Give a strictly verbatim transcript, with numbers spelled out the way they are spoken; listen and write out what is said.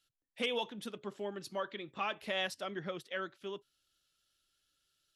Hey, welcome to the Performance Marketing Podcast. I'm your host, Eric Phillip.